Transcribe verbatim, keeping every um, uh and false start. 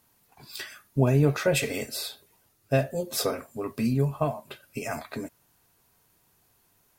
Where your treasure is, there also will be your heart, the alchemist.